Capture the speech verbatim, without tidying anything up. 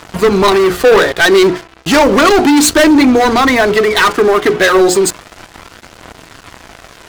the money for it. I mean, you will be spending more money on getting aftermarket barrels and